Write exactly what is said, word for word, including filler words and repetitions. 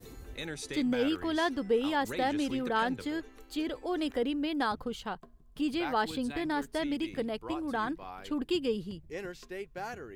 Chennai Cola Dubai आस्तै मेरी उड़ान च चिर होने करी में नाखुश हा की जे वाशिंगटन आस्तै मेरी कनैक्टिंग उड़ान छुड़की गेई ही।